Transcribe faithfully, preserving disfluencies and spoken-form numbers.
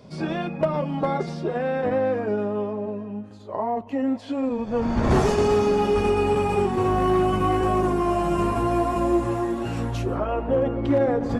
Sit by myself, talking to the moon, trying to get to